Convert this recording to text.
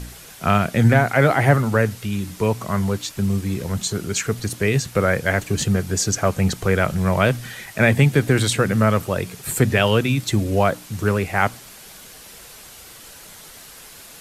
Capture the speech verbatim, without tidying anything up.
Uh, and that I, I haven't read the book on which the movie, on which the, the script is based, but I, I have to assume that this is how things played out in real life. And I think that there's a certain amount of like fidelity to what really happened.